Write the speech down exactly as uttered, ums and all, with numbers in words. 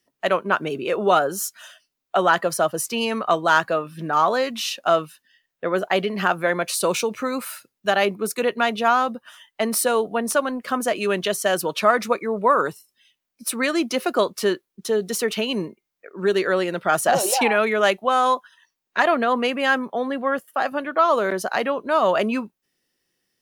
I don't, not maybe, it was a lack of self-esteem, a lack of knowledge of, there was, I didn't have very much social proof that I was good at my job. And so when someone comes at you and just says, well, charge what you're worth, it's really difficult to, to discertain really early in the process. Oh, yeah. You know, you're like, well, I don't know, maybe I'm only worth five hundred dollars. I don't know. And you,